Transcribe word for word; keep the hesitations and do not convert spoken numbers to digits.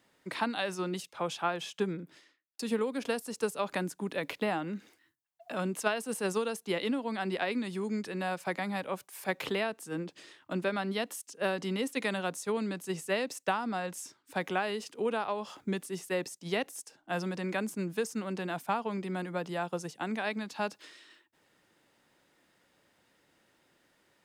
kann also nicht pauschal stimmen. Psychologisch lässt sich das auch ganz gut erklären. Und zwar ist es ja so, dass die Erinnerungen an die eigene Jugend in der Vergangenheit oft verklärt sind. Und wenn man jetzt äh, die nächste Generation mit sich selbst damals vergleicht oder auch mit sich selbst jetzt, also mit den ganzen Wissen und den Erfahrungen, die man über die Jahre sich angeeignet hat,